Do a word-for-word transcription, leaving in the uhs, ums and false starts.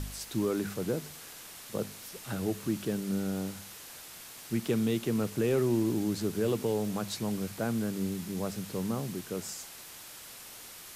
it's too early for that. But I hope we can uh, we can make him a player who, who's available much longer time than he, he was until now, because